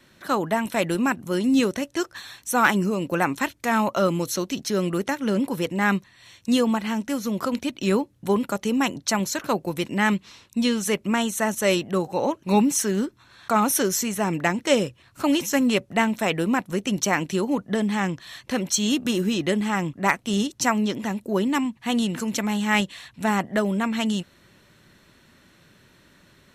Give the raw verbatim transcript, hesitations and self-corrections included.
khẩu đang phải đối mặt với nhiều thách thức do ảnh hưởng của lạm phát cao ở một số thị trường đối tác lớn của Việt Nam. Nhiều mặt hàng tiêu dùng không thiết yếu, vốn có thế mạnh trong xuất khẩu của Việt Nam như dệt may, da giày, đồ gỗ, gốm sứ, có sự suy giảm đáng kể. Không ít doanh nghiệp đang phải đối mặt với tình trạng thiếu hụt đơn hàng, thậm chí bị hủy đơn hàng đã ký trong những tháng cuối năm hai nghìn không trăm hai mươi hai và đầu năm hai nghìn